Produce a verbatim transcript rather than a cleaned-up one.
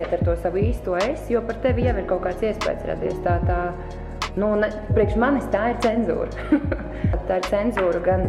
Ar to savu īsto es, jo par tevi jau ir kaut kāds iespējas radies. Tā, tā, nu, ne, priekš manis tā ir cenzūra. Tā ir cenzūra gan